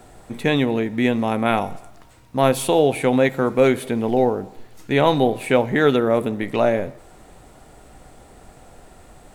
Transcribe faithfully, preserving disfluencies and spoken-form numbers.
continually be in my mouth. My soul shall make her boast in the Lord. The humble shall hear thereof and be glad.